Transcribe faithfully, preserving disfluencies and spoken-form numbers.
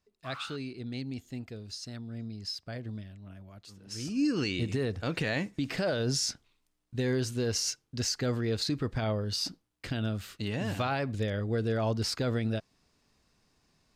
Actually, it made me think of Sam Raimi's Spider-Man when I watched this. Really? It did. Okay. Because there's this discovery of superpowers kind of yeah. vibe there where they're all discovering that